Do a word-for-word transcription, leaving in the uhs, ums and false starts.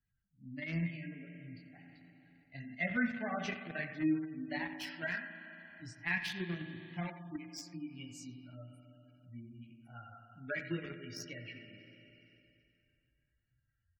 The man handled it intact. And every project that I do in that track is actually going to help the expediency of the uh, regularly scheduled.